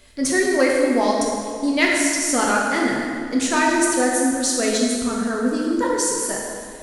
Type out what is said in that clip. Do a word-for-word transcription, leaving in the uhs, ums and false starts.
and turning away from Walt, he next sought out Enna, and tried his threats and persuasions upon her with even better success.